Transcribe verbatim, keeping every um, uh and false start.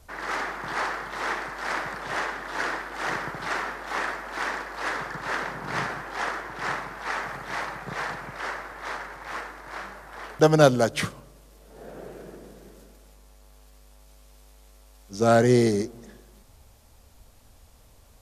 እንደምን አላችሁ? ዛሬ